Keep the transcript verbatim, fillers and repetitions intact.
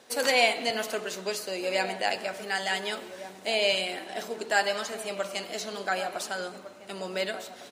De, de nuestro presupuesto y obviamente de aquí a final de año eh, ejecutaremos el cien por ciento. Eso nunca había pasado en bomberos.